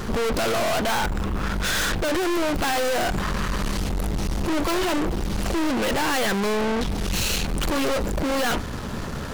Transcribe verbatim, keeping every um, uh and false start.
กูตลอดอ่ะแล้วถ้ามึงไปอ่ะกูก็ทำกูไม่ได้อ่ะมึงกูกูอยาก